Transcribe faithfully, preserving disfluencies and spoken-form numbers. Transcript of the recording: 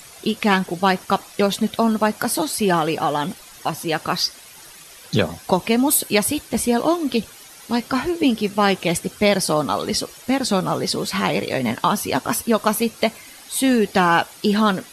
ikään kuin vaikka, jos nyt on vaikka sosiaalialan asiakas Joo. kokemus, ja sitten siellä onkin vaikka hyvinkin vaikeasti persoonallisu- persoonallisuushäiriöinen asiakas, joka sitten syytää ihan